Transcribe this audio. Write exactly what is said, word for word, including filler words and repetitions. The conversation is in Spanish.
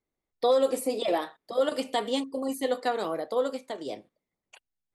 Todo lo que se lleva, todo lo que está bien, como dicen los cabros ahora, todo lo que está bien.